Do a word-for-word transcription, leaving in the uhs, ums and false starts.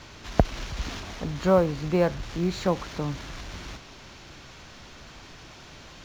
джой сбер еще кто